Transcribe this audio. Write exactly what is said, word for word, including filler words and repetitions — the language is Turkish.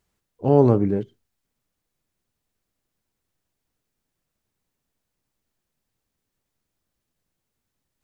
O olabilir.